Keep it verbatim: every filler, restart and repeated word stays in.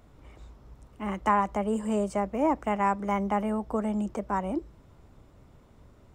তাড়াতাড়ি হয়ে যাবে। আপনারা ব্লেন্ডারেও করে নিতে পারেন।